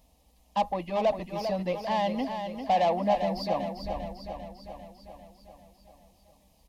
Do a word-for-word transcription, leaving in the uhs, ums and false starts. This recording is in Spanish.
apoyó la petición de Anne para una pensión.